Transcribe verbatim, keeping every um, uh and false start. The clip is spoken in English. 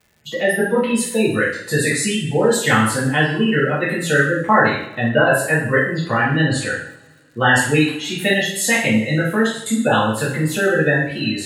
as the bookie's favorite to succeed Boris Johnson as leader of the Conservative Party, and thus as Britain's Prime Minister. Last week, she finished second in the first two ballots of Conservative M Ps